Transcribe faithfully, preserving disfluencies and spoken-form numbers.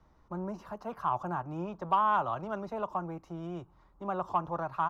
มันไม่ใช่ข่าวขนาดนี้จะบ้าเหรอนี่มันไม่ใช่ละครเวทีนี่มันละครโทรทัศน์